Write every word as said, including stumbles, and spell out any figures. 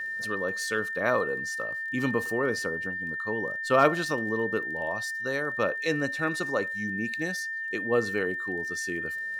were like surfed out and stuff, even before they started drinking the cola. So I was just a little bit lost there. But in the terms of like uniqueness, it was very cool to see the